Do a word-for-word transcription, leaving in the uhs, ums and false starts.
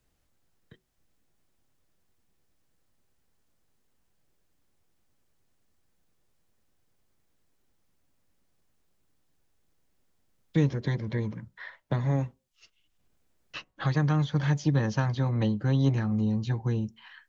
对的，对的，对的。然后好像当初他基本上就每隔一两年就会